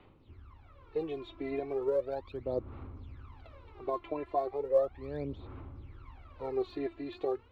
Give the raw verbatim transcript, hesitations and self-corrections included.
engine speed. I'm going to rev that to about about twenty-five hundred R P Ms. I'm going to see if these start